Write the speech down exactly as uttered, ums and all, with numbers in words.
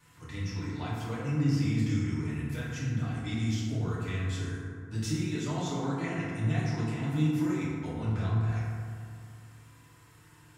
potentially life-threatening disease due to an infection, diabetes, or cancer. The tea is also organic and naturally caffeine-free, a one-pound pack.